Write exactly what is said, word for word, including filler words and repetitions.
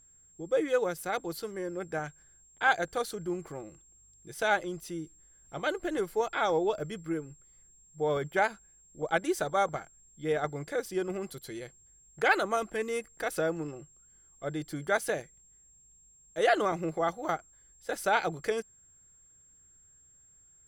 Wɔbɛwie wɔ saa bosome no da a ɛtɔ so dunkron. Ne saa nti, aman mpanyimfo a wɔwɔ Abibirem bɔɔ dwa wɔ Addis Ababa yɛɛ agonkɛse no ho ntotoyɛ. Ghana manpanyin kasa mu no, ɔde to dwa sɛ, ɛyɛ no ahohoahoa sɛ saa agonkɛse